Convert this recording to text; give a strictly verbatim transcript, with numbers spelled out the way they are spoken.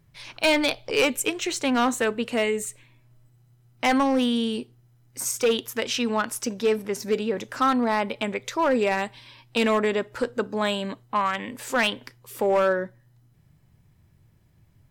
And it's interesting also because Emily states that she wants to give this video to Conrad and Victoria in order to put the blame on Frank for